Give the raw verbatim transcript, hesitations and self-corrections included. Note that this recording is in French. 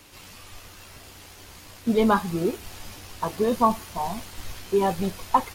Il est marié, a deux enfants et habite actuellement